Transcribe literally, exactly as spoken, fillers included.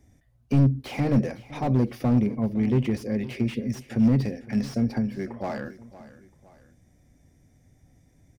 In Canada, public funding of religious education is permitted and sometimes required.